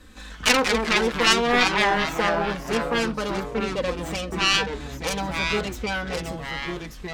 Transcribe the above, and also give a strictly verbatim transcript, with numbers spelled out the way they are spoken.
I don't eat cauliflower, uh, so it was different, but it was pretty good at the same time, and it was a good experiment too.